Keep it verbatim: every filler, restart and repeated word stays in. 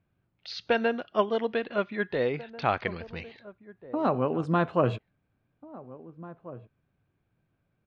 spending a little bit of your day spending talking with me. Oh, well, it was my pleasure. Oh, well, it was my pleasure.